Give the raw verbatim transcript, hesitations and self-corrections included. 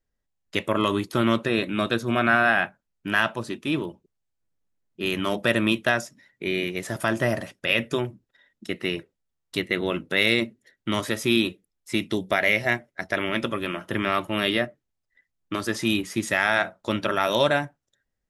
que por lo visto no te, no te suma nada, nada positivo. Eh, no permitas eh, esa falta de respeto que te, que te golpee. No sé si, si tu pareja, hasta el momento, porque no has terminado con ella, no sé si, si sea controladora